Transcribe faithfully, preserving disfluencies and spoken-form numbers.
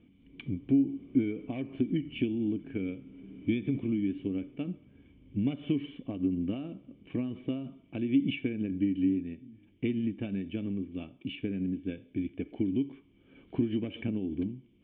bu artı üç yıllık yönetim kurulu üyesi olaraktan Masurs adında Fransa Alevi İşverenler Birliği'ni elli tane canımızla, işverenimizle birlikte kurduk. Kurucu başkanı oldum.